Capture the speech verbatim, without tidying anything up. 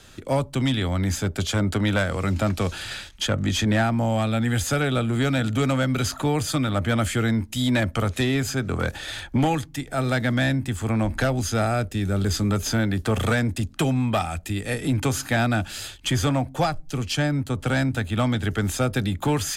otto milioni settecentomila euro. Intanto ci avviciniamo all'anniversario dell'alluvione del due novembre scorso nella piana fiorentina e pratese, dove molti allagamenti furono causati dall'esondazione di torrenti tombati, e in Toscana ci sono quattrocentotrenta chilometri, pensate, di corsi